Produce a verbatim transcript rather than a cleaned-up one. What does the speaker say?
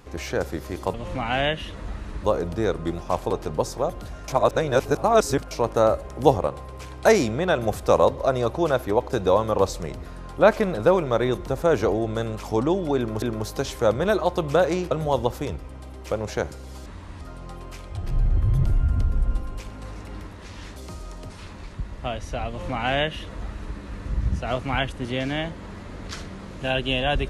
الشافي في قضاء اثنعش الدير بمحافظة البصرة بين اثنتي عشرة ظهرا، أي من المفترض أن يكون في وقت الدوام الرسمي، لكن ذوي المريض تفاجؤوا من خلو المستشفى من الأطباء الموظفين. فنشاهد. هاي الساعة اثنعش الساعة اثنعش تجينا لا لقينا لا